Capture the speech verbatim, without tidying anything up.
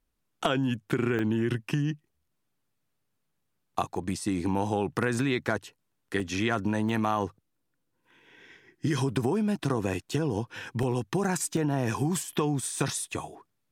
ani trenírky. Ako by si ich mohol prezliekať, keď žiadne nemal. Jeho dvojmetrové telo bolo porastené hustou srsťou.